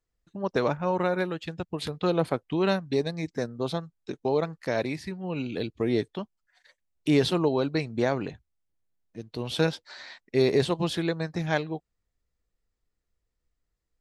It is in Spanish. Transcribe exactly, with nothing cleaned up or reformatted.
Como te vas a ahorrar el ochenta por ciento de la factura, vienen y te endosan, te cobran carísimo el, el proyecto y eso lo vuelve inviable. Entonces, eh, eso posiblemente es algo